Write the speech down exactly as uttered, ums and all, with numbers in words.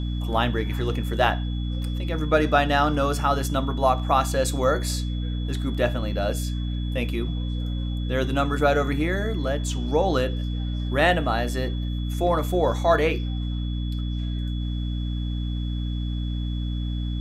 line break if you're looking for that. I think everybody by now knows how this number block process works. This group definitely does. Thank you. There are the numbers right over here. Let's roll it, randomize it. Four and a four, hard eight.